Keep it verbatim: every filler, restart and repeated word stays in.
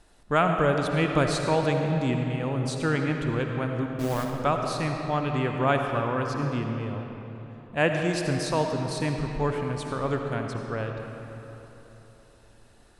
Brown bread is made by scalding Indian meal and stirring into it, when lukewarm, about the same quantity of rye flour as Indian meal. Add yeast and salt in the same proportion as for other kinds of bread.